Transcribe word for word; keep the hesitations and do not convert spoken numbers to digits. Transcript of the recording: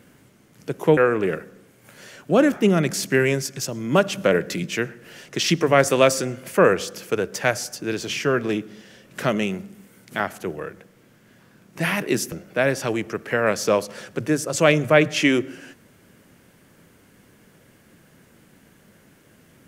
The quote earlier. What if being on experience is a much better teacher because she provides the lesson first for the test that is assuredly coming afterward? That is, that is how we prepare ourselves. But this, so I invite you